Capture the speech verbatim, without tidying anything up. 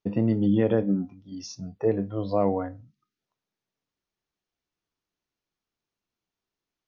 Tin yemgaraden deg yisental d uẓawan.